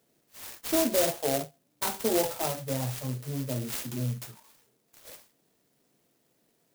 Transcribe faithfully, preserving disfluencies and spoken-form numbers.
So therefore, after workout, there are some things that you should do.